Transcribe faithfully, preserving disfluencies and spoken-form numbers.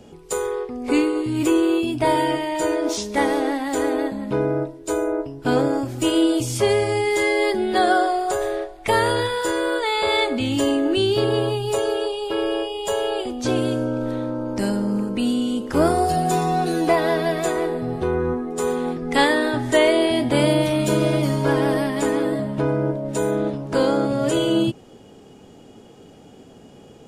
降り出したオフィスの帰り道飛び込んだカフェでは恋